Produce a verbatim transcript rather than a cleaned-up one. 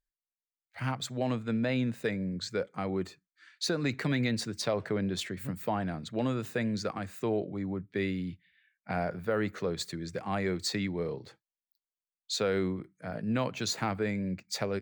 perhaps one of the main things that I would, certainly coming into the telco industry from finance, one of the things that I thought we would be uh, very close to is the I O T world. So uh, not just having tele,